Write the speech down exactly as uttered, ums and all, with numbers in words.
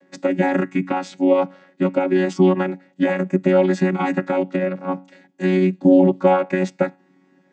järkikasvua, joka vie Suomen järkiteolliseen aikakauteen, ei kuulukaan kestä.